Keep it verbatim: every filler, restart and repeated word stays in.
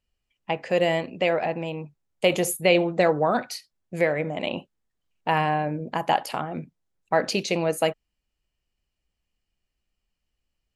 I couldn't, there, I mean, they just, they, there weren't very many um, at that time. Art teaching was like